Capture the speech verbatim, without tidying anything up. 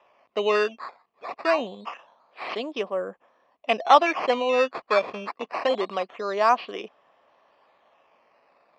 The words strange, singular, and other similar expressions excited my curiosity.